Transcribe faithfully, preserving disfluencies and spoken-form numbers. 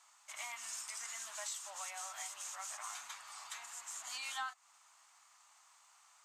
and dip it in the vegetable oil, and you rub it on. And you do not